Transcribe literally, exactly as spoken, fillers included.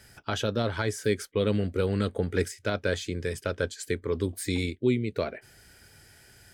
Așadar, hai să explorăm împreună complexitatea și intensitatea acestei producții uimitoare.